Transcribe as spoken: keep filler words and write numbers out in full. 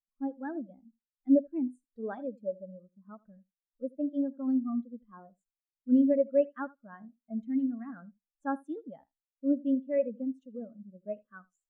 quite well again, and the prince, delighted to have been able to help her, was thinking of going home to the palace, when he heard a great outcry, and turning around, saw Celia, who was being carried against her will into the great house.